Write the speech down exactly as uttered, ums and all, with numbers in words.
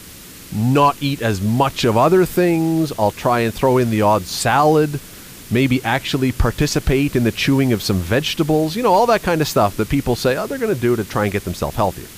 not eat as much of other things. I'll try and throw in the odd salad. Maybe actually participate in the chewing of some vegetables. You know, all that kind of stuff that people say, oh, they're going to do to try and get themselves healthier.